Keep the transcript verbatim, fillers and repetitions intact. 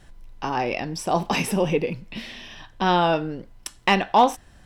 I am self-isolating. Um, and also